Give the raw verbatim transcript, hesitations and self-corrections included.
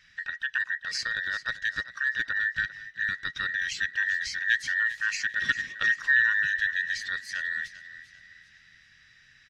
Passare la partita completamente inattaccabile sui temi servizi non uffici per alcuni momenti di distrazione.